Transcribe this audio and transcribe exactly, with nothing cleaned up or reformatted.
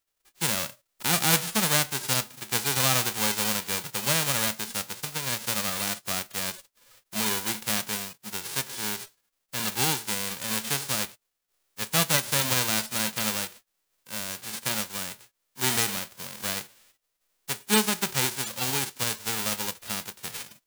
you know, I, I just want to wrap this up because there's a lot of different ways I want to go. But the way I want to wrap this up is something I said on our last podcast when we were recapping the Sixers and the Bulls game, and it's just like, it felt that same way last night, kind of like, uh, just kind of like, remade my point, right? It feels like the Pacers always play to their level of competition.